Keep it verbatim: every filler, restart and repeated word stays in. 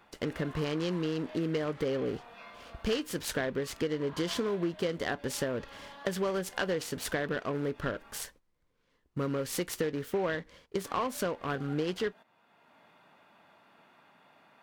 and companion meme email daily. Paid subscribers get an additional weekend episode, as well as other subscriber-only perks. Momo six thirty-four is also on major